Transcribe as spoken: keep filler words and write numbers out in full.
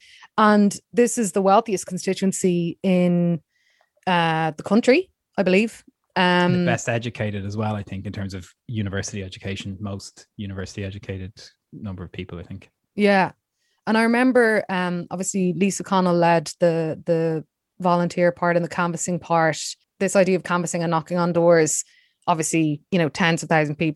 And this is the wealthiest constituency in uh, the country, I believe. Um, the best educated as well, I think, in terms of university education, most university educated number of people, I think. Yeah. And I remember, um, obviously, Lisa Connell led the the volunteer part and the canvassing part. This idea of canvassing and knocking on doors, obviously, you know, tens of thousands of pe-